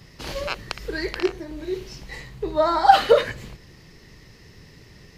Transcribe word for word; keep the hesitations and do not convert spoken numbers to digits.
Frequentemente. Uau!